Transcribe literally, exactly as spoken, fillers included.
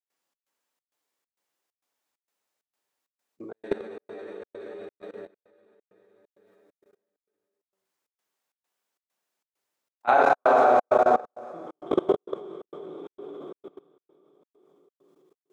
عارف